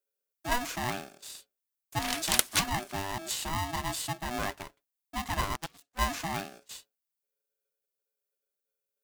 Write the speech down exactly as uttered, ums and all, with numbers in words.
Groceries. The richest ever goods sold in a supermarket. Look at all these groceries.